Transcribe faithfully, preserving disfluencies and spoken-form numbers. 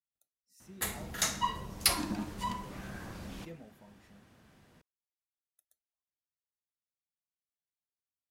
C L demo function.